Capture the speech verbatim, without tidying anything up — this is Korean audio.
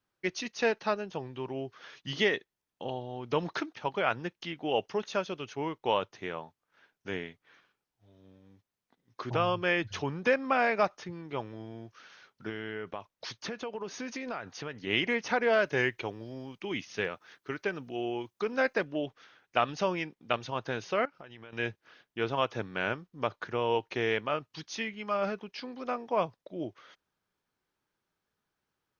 치챗하는 정도로 이게 어, 너무 큰 벽을 안 느끼고 어프로치 하셔도 좋을 것 같아요. 네. 어, 그 어, 다음에 존댓말 같은 경우를 막 구체적으로 쓰지는 않지만 예의를 차려야 될 경우도 있어요. 그럴 때는 뭐 끝날 때 뭐 남성인 남성한테는 썰 아니면은 여성한테는 맴 막 그렇게만 붙이기만 해도 충분한 것 같고